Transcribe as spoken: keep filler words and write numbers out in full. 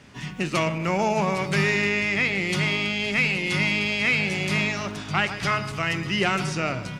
is of no avail. I can't find the answer